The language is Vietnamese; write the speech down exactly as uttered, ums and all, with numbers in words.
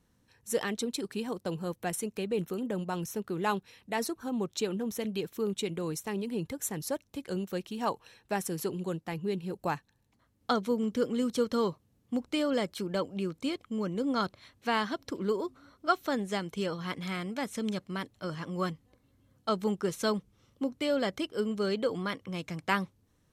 Dự án chống chịu khí hậu tổng hợp và sinh kế bền vững đồng bằng sông Cửu Long đã giúp hơn một triệu nông dân địa phương chuyển đổi sang những hình thức sản xuất thích ứng với khí hậu và sử dụng nguồn tài nguyên hiệu quả. Ở vùng thượng lưu Châu Thổ, mục tiêu là chủ động điều tiết nguồn nước ngọt và hấp thụ lũ, góp phần giảm thiểu hạn hán và xâm nhập mặn ở hạ nguồn. Ở vùng cửa sông, mục tiêu là thích ứng với độ mặn ngày càng tăng.